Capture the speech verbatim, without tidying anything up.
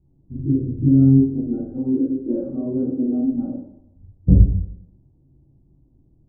Influenciado por las obras de Robert de la Mare.